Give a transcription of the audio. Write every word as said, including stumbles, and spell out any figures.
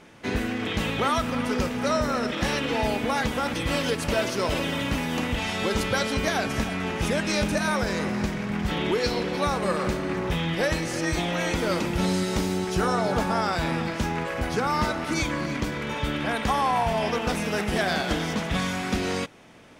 Welcome to the third annual Black Country Music Special with special guests Cynthia Talley, Will Glover, Casey Williams, Gerald Hines, John Keaton, and all the rest of the cast.